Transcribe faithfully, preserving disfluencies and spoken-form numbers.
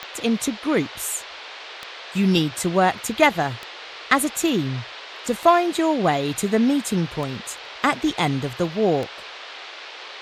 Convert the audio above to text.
into groups. You need to work together as a team to find your way to the meeting point at the end of the walk.